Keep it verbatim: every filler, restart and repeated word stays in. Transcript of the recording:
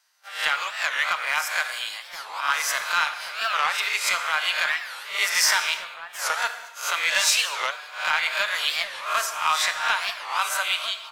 जागरूक करने का प्रयास कर रही है। हमारी सरकार एवं राज्य विधिक सेवा प्राधिकरण इस दिशा में सतत संवेदनशील होकर कार्य कर रही है। बस आवश्यकता है हम सभी की